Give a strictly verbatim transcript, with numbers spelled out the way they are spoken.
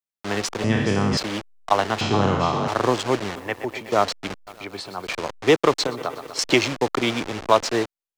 Ministryně financí Alena Schillerová rozhodně nepočítá s tím, že by se navyšovala dvě procenta, stěží pokryjí inflaci